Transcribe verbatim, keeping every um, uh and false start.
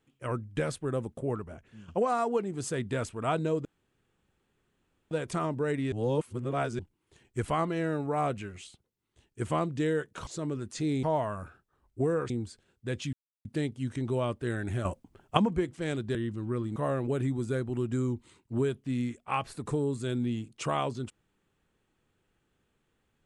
or desperate of a quarterback. Mm. Well, I wouldn't even say desperate. I know that, that Tom Brady is wolf, but if I'm Aaron Rodgers, if I'm Derek, some of the team are where teams that you think you can go out there and help. I'm a big fan of Derek, even really Carr and what he was able to do with the obstacles and the trials and